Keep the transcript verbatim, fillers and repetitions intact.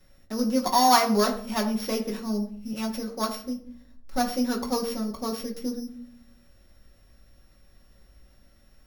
"I would give all I'm worth to have you safe at home," he answered hoarsely, pressing her closer and closer to him.